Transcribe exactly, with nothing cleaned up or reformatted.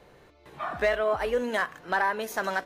Pero ayun nga, marami sa mga